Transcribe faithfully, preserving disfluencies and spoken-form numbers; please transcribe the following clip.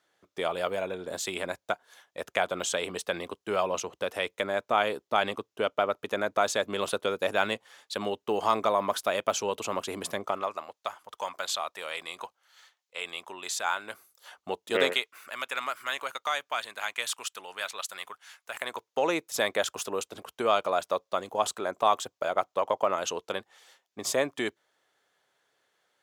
potentiaalia vielä edelleen siihen, että, että käytännössä ihmisten niin kuin työolosuhteet heikkenee tai, tai niin kuin työpäivät pitenee tai se, että milloin se työtä tehdään, niin se muuttuu hankalammaksi tai epäsuotuisammaksi ihmisten kannalta, mutta, mutta kompensaatio ei, niin kuin, ei niin kuin lisäänny. Mutta jotenkin, en mä tiedä, mä, mä niin kuin ehkä kaipaisin tähän keskusteluun vielä sellaista, niin kuin, tai ehkä niin kuin poliittiseen keskusteluun, josta niin kuin työaikalaista ottaa niin kuin askeleen taaksepäin ja katsoo kokonaisuutta, niin, niin sen tyyppi